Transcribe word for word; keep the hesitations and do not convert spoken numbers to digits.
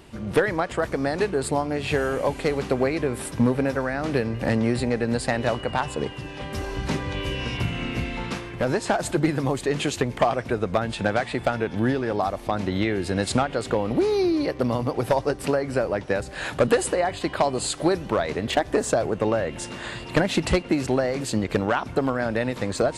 Very much recommended as long as you're okay with the weight of moving it around and, and using it in this handheld capacity. Now this has to be the most interesting product of the bunch, and I've actually found it really a lot of fun to use. And it's not just going wee at the moment with all its legs out like this, but this they actually call the Squid Bright. And check this out with the legs. You can actually take these legs and you can wrap them around anything. So that's